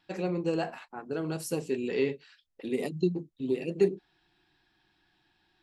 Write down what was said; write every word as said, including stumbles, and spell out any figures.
كلام من ده، لأ، إحنا عندنا منافسة في اللي إيه، اللي يقدّم اللي يقدّم